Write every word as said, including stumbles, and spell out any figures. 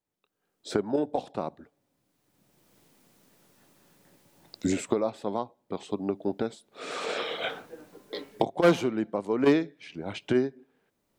C'est mon portable. Jusque-là, ça va? Personne ne conteste? Pourquoi je ne l'ai pas volé? Je l'ai acheté.